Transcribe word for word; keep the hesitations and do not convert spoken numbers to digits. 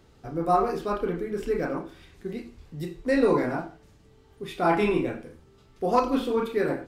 मैं बार बार इस बात को रिपीट इसलिए कर रहा हूँ क्योंकि जितने लोग हैं ना वो स्टार्ट ही नहीं करते, बहुत कुछ सोच के रखते